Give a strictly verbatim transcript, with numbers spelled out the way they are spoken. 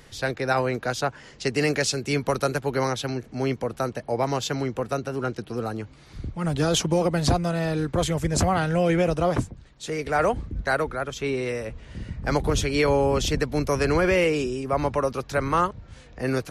se han quedado en casa se tienen que sentir importantes porque van a ser muy, muy importantes o vamos a ser muy importantes durante todo el año. Bueno, ya supongo que pensando en el próximo fin de semana, en el nuevo Iber otra vez. Sí, claro, claro, claro, sí. Eh, hemos conseguido siete puntos de nueve y vamos por otros tres más en nuestra